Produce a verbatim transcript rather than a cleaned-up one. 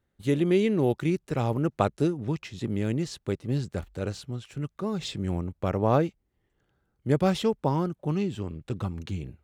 ییٚلہ مےٚ یہ نوکری ترٛاونہٕ پتہٕ وُچھ ز میٛٲنس پٔتمیس دفترس منٛز چھنہٕ کٲنٛسہ میون پرواے، مےٚ باسیوو پان کُنُے زوٚن تہٕ غمگین۔